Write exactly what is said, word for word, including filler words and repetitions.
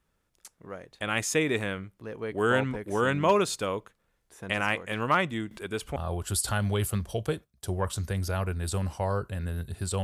Right. And I say to him, Litwick, we're in we're in Modestoke, and I and remind you at this point, uh, which was time away from the pulpit to work some things out in his own heart and in his own